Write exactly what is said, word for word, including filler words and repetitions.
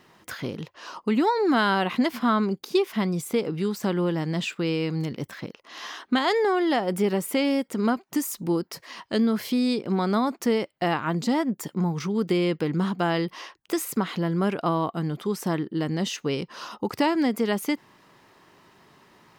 الإدخال. واليوم رح نفهم كيف هالنساء بيوصلوا للنشوة من الإدخال، مع أنه الدراسات ما بتثبت أنه في مناطق عن جد موجودة بالمهبل بتسمح للمرأة أنه توصل للنشوة، وكتير من الدراسات